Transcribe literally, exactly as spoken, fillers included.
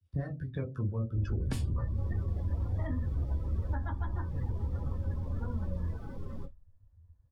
Dad picked up the weapon toy.